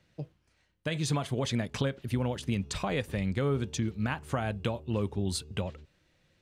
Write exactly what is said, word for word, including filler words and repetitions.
Thank you so much for watching that clip. If you want to watch the entire thing, go over to matt fradd dot locals dot